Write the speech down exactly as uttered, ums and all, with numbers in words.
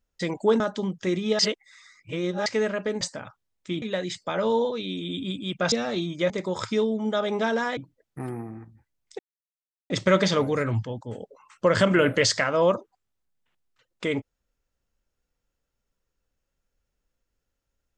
se encuentra tontería, eh, es que de repente está, y la disparó y, y, y pasea y ya te cogió una bengala. Y... Mm. Espero que se le ocurran un poco. Por ejemplo, el pescador, que